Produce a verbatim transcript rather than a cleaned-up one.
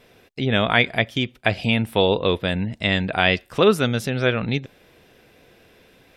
you know, I, I keep a handful open and I close them as soon as I don't need them.